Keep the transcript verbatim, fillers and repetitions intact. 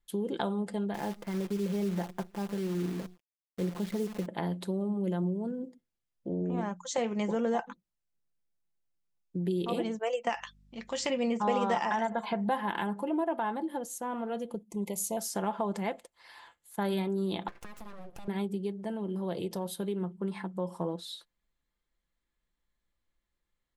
طول، او ممكن بقى تعملي اللي هي الدقة بتاعت ال- الكشري، بتبقى توم وليمون و يعني الكشري بالنسبة له دقة. هو بايه. بالنسبة لي دقة. الكشري بالنسبة لي اه دقة. انا بحبها، انا كل مره بعملها، بس انا المره دي كنت مكسله الصراحه وتعبت، فيعني قطعت عملتين عادي جدا، واللي هو ايه، تعصري ما تكوني حابه وخلاص.